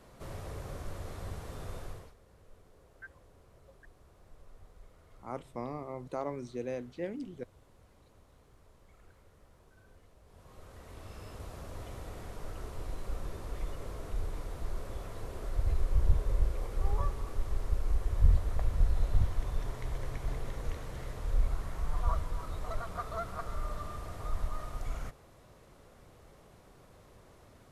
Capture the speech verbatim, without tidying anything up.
عارفه، اه آه، بتاع رامز جلال، جميل ده.